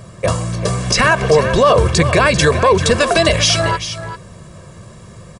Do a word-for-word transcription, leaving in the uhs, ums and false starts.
Tap or blow to guide your boat to the finish.